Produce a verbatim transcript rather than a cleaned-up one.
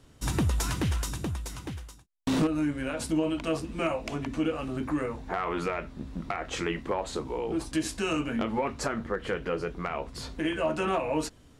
Believe me, that's the one that doesn't melt when you put it under the grill. How is that actually possible? It's disturbing. At what temperature does it melt? It, I don't know. I was